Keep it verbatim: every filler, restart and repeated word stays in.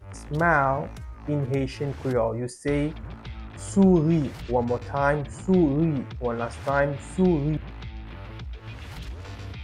smile in Haitian Creole, you say souris. One more time, souris. One last time, souris.